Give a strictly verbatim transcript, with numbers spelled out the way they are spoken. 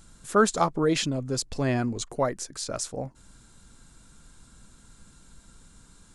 First operation of this plan was quite successful.